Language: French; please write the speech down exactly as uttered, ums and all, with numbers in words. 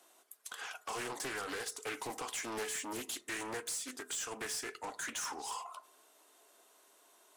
Orientée vers l'est, elle comporte une nef unique et une abside surbaissée en cul-de-four.